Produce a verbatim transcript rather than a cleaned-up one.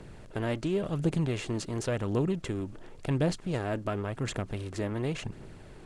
An idea of the conditions inside a loaded tube can best be had by microscopic examination.